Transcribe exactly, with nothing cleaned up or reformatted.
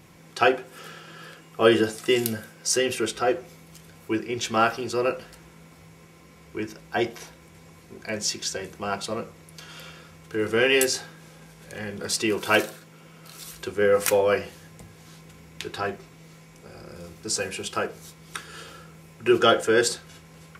tape. I use a thin seamstress tape with inch markings on it, with eighth and sixteenth marks on it, a pair of verniers and a steel tape to verify the tape, uh, the seamstress tape. We'll do a goat first.